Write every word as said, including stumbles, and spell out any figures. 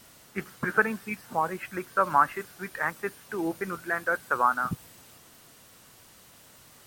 Its preferring feeds forest lakes or marshes with access to open woodland or savanna.